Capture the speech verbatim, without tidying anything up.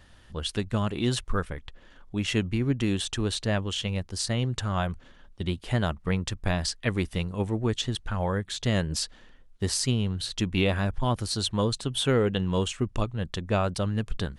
that God is perfect, we should be reduced to establishing at the same time that he cannot bring to pass everything over which his power extends. This seems to be a hypothesis most absurd and most repugnant to God's omnipotence.